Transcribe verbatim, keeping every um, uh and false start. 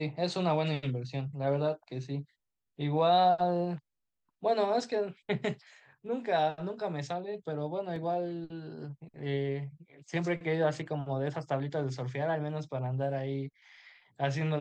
Sí, es una buena inversión, la verdad que sí. Igual, bueno, es que nunca, nunca me sale, pero bueno, igual eh, siempre he querido así como de esas tablitas de surfear, al menos para andar ahí haciendo